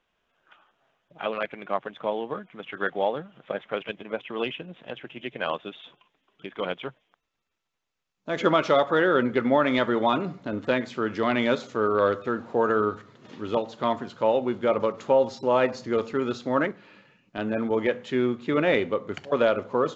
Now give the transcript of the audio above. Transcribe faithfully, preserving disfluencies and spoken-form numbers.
I would like to turn the conference call over to Mister Greg Waller, Vice President of Investor Relations and Strategic Analysis. Please go ahead, sir. Thanks very much, operator, and good morning, everyone. And thanks for joining us for our third quarter results conference call. We've got about twelve slides to go through this morning, and then we'll get to Q and A. But before that, of course,